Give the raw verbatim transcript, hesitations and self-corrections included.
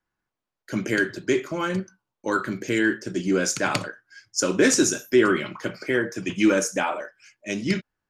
compared to Bitcoin or compared to the U S dollar. So this is Ethereum compared to the U S dollar. And you